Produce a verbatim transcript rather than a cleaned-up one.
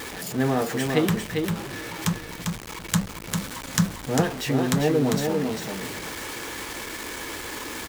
then when I push P, push P. Alright, two random ones for me.